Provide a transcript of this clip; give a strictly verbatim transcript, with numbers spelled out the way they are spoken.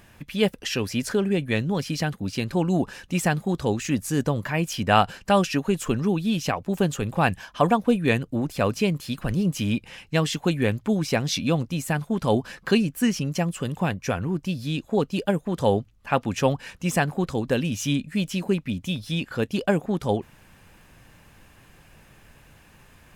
P F 首席策略员诺西山图先透露，第三户头是自动开启的，到时会存入一小部分存款，好让会员无条件提款应急。要是会员不想使用第三户头，可以自行将存款转入第一或第二户头。他补充，第三户头的利息预计会比第一和第二户头